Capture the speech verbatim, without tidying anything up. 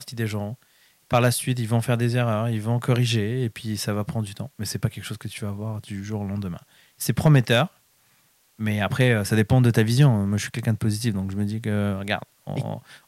des gens. Par la suite, ils vont faire des erreurs, ils vont corriger, et puis ça va prendre du temps. Mais c'est pas quelque chose que tu vas voir du jour au lendemain. C'est prometteur, mais après, ça dépend de ta vision. Moi, je suis quelqu'un de positif, donc je me dis que, regarde, on,